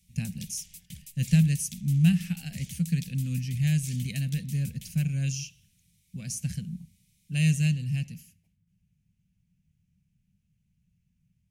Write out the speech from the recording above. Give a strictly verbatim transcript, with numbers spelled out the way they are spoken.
تابلتس. التابلتس ما حققت فكرة انه الجهاز اللي انا بقدر اتفرج واستخدمه. لا يزال الهاتف